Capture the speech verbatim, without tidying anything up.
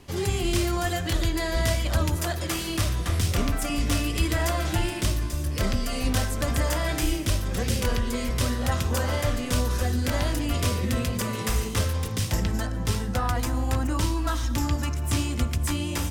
لي ولا بغناي أو فقري، انتي بإلهي اللي ما تبدالي، غير لي كل أحوالي وخلاني إهميني. أنا مقبول بعيونه ومحبوب كتير كتير،